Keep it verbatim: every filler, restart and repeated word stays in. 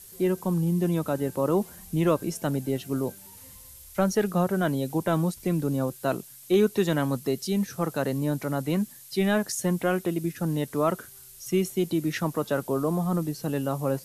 এরকম নিন্দনীয় কাজের পরেও নীরব ইসলামী দেশগুলো। ফ্রান্সের ঘটনা নিয়ে গোটা মুসলিম দুনিয়া উত্তাল। এই উত্তেজনার মধ্যে চীন সরকারের নিয়ন্ত্রণাধীন চীনার সেন্ট্রাল টেলিভিশন নেটওয়ার্ক সিসিটিভি সম্প্রচার করল মহানবী সাল্লাল্লাহু আলাইহি